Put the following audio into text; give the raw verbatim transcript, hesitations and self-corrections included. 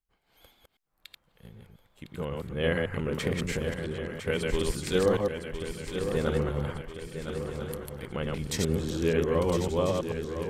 And keep going on there. I'm going to change the transpose to zero. Then I'm going to make my tune zero as well.